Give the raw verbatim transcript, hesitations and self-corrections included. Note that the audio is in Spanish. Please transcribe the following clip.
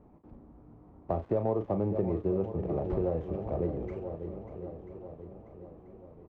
Pasé amorosamente mis dedos entre la seda de sus cabellos.